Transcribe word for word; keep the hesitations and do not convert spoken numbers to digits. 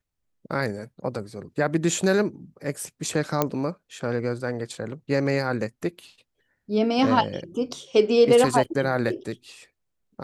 Aynen. O da güzel olur. Ya bir düşünelim. Eksik bir şey kaldı mı? Şöyle gözden geçirelim. Yemeği hallettik. Yemeği Ee, hallettik. Hediyeleri içecekleri hallettik. hallettik.